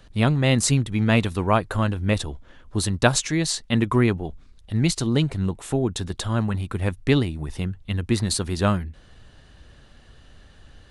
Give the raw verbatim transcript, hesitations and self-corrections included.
The young man seemed to be made of the right kind of metal, was industrious and agreeable, and Mister Lincoln looked forward to the time when he could have Billy with him in a business of his own.